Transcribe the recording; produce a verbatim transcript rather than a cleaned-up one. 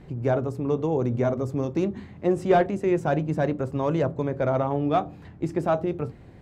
ग्यारह दशमलव दो और ग्यारह दशमलव तीन। एनसीईआरटी से ये सारी की सारी प्रश्नावली आपको मैं करा रहा हूँगा। इसके साथ ही